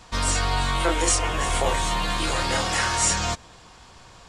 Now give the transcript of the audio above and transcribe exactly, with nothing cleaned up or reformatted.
From this moment forth, you are known as